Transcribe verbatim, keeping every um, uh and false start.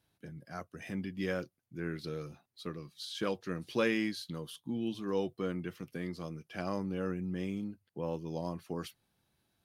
been apprehended yet. There's a sort of shelter in place. No schools are open, different things on the town there in Maine, while the law enforcement